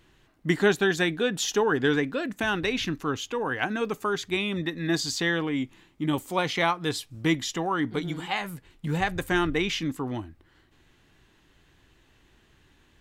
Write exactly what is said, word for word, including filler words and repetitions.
Because there's a good story. There's a good foundation for a story. I know the first game didn't necessarily, you know, flesh out this big story, but mm-hmm. you have you have the foundation for one.